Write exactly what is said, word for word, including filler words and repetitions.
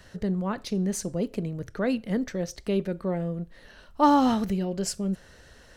had been watching this awakening with great interest, gave a groan. "Oh," the oldest one